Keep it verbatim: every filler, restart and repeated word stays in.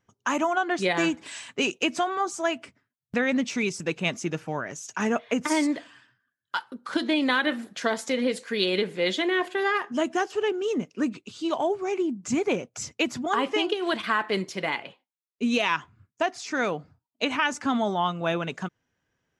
I don't understand. Yeah. They, they, it's almost like they're in the trees so they can't see the forest. I don't, it's. And uh, could they not have trusted his creative vision after that? Like, that's what I mean. Like, he already did it. It's one I thing. I think it would happen today. Yeah, that's true. It has come a long way when it comes